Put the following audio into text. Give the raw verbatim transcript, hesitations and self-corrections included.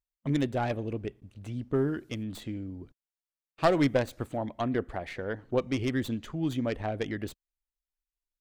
I'm going to dive a little bit deeper into how do we best perform under pressure, what behaviors and tools you might have at your disposal